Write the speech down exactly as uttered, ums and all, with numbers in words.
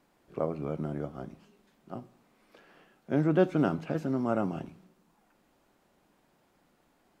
Klaus Werner Iohannis. Da? În județul Neamț, hai să numărăm anii.